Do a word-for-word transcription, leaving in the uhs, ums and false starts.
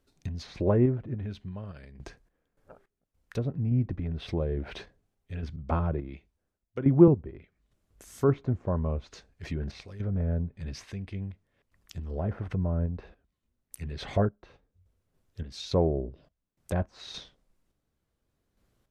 enslaved in his mind doesn't need to be enslaved in his body, but he will be. First and foremost, if you enslave a man in his thinking, in the life of the mind, in his heart, in his soul, that's